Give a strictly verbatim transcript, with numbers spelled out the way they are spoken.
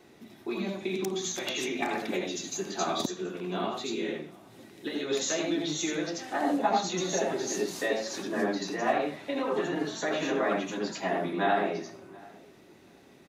We have people specially allocated to the task of looking after you. Let your estate room steward and passenger services desks know today in order that special arrangements can be made.